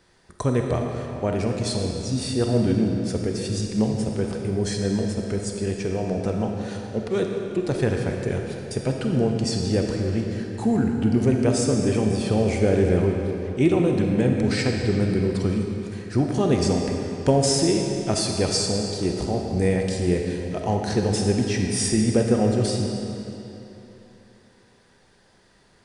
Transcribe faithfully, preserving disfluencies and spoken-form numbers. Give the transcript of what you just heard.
ne connaît pas. Voilà, des gens qui sont différents de nous. Ça peut être physiquement, ça peut être émotionnellement, ça peut être spirituellement, mentalement. On peut être tout à fait réfractaire. C'est pas tout le monde qui se dit a priori cool, de nouvelles personnes, des gens différents, je vais aller vers eux. Et il en est de même pour chaque domaine de notre vie. Je vous prends un exemple. Pensez à ce garçon qui est trentenaire, qui est ancré dans ses habitudes, célibataire endurci.